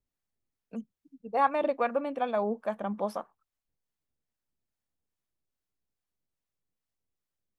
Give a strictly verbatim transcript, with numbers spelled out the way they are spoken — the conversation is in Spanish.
Déjame recuerdo mientras la buscas, tramposa.